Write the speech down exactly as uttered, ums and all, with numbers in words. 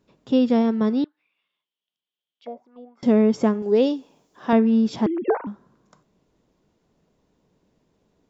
K. Jayamani, Jasmine Ser Xiang Wei, Hari Chandra.